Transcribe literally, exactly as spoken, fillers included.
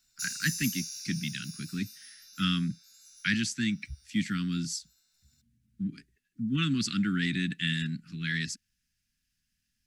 I think it could be done quickly. Um, I just think Futurama's one of the most underrated and hilarious